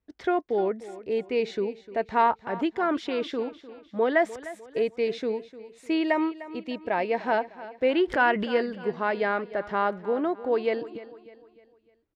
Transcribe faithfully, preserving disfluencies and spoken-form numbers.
arthropods एतेषु तथा अधिकांशेषु molluscs एतेषु सीलम् इति प्रायः पेरिकार्डियल् गुहायां तथा गोनोकोएल्